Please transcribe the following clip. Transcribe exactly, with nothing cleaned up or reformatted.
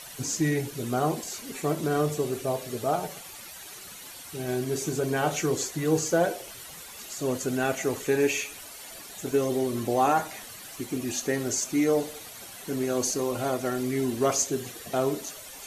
You can see the mounts, the front mounts over top of the back. And this is a natural steel set, so it's a natural finish. It's available in black. You can do stainless steel. And we also have our new rusted out